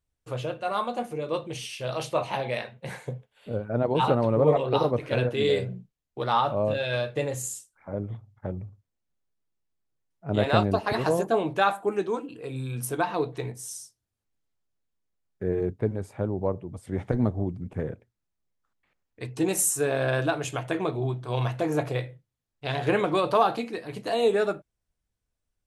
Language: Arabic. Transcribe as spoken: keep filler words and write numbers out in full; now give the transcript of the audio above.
فشات. انا عامه في الرياضات مش اشطر حاجه يعني. آه، انا بص، انا لعبت وانا كوره بلعب كوره ولعبت بتخيل. كاراتيه ولعبت اه، آه، تنس. حلو حلو. انا يعني كان اكتر حاجه الكوره. حسيتها ممتعه في كل دول السباحه والتنس. آه، التنس حلو برضو بس بيحتاج مجهود متهيألي. التنس آه، لا مش محتاج مجهود، هو محتاج ذكاء. يعني غير المجهود طبعا، اكيد اكيد اي رياضه